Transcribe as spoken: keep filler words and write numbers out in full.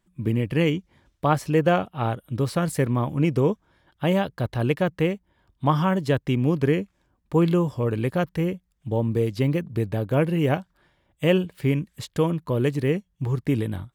ᱵᱤᱱᱤᱰ ᱨᱮᱭ ᱯᱟᱥ ᱞᱮᱫᱟ ᱟᱨ ᱫᱚᱥᱟᱨ ᱥᱮᱨᱢᱟ ᱩᱱᱤᱫᱚ ᱟᱭᱟᱜ ᱠᱟᱛᱷᱟ ᱞᱮᱠᱟᱛᱮ ᱢᱟᱦᱟᱲ ᱡᱟᱹᱛᱤ ᱢᱩᱫᱽᱨᱮ ᱯᱳᱭᱞᱳ ᱦᱚᱲ ᱞᱮᱠᱟᱛᱮ ᱵᱚᱢᱵᱮ ᱡᱮᱜᱮᱫ ᱵᱤᱨᱫᱟᱹᱜᱟᱲ ᱨᱮᱭᱟᱜ ᱮᱞ ᱯᱷᱤᱱ ᱥᱴᱳᱱ ᱠᱚᱞᱮᱡᱽ ᱨᱮᱭ ᱵᱷᱩᱨᱛᱤ ᱞᱮᱱᱟ ᱾